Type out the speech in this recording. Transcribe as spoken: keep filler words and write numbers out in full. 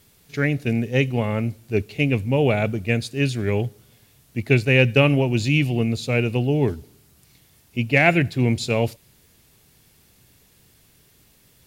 strengthened Eglon, the king of Moab, against Israel, because they had done what was evil in the sight of the Lord. He gathered to himself